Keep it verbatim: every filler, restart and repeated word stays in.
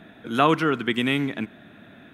louder at the beginning and